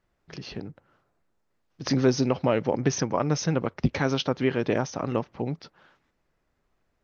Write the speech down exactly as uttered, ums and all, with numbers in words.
eigentlich hin. Beziehungsweise nochmal wo, ein bisschen woanders hin, aber die Kaiserstadt wäre der erste Anlaufpunkt.